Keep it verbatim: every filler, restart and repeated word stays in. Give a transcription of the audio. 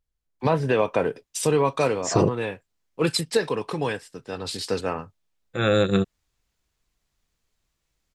マジでわかる。それわかるわ。あそう。のね、俺ちっちゃい頃雲やってたって話したじゃん。うんうんうん。